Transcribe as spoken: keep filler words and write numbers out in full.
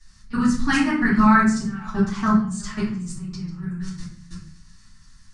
It was plain in regards to the hotels tightness they did Ruth.